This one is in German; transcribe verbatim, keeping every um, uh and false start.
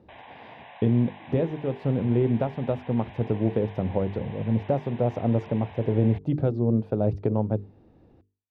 in der Situation im Leben das und das gemacht hätte, wo wäre ich dann heute? Oder wenn ich das und das anders gemacht hätte, wenn ich die Person vielleicht genommen hätte,